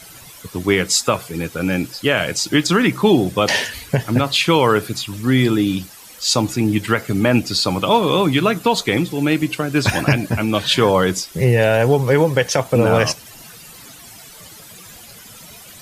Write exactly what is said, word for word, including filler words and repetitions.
with the weird stuff in it. And then, yeah, it's it's really cool, but I'm not sure if it's really something you'd recommend to someone. Oh, oh, you like DOS games? Well, maybe try this one. I'm, I'm not sure. It's yeah, it won't, it won't be top of the no. list.